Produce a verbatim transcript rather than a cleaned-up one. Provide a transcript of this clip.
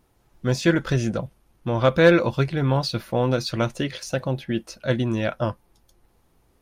Monsieur le président, mon rappel au règlement se fonde sur l'article cinquante-huit, alinéa un.